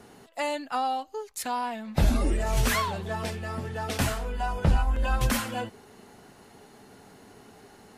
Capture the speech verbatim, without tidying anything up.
and all time.